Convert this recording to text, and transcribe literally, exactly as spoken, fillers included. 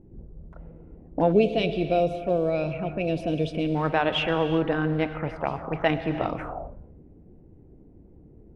Well, we thank you both for uh, helping us understand more about it. Cheryl Wu Dunn, Nick Kristof, we thank you both.